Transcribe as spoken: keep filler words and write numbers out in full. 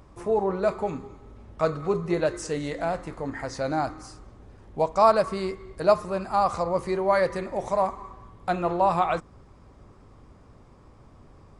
غفور لكم قد بدلت سيئاتكم حسنات. وقال في لفظ آخر وفي رواية أخرى أن الله عز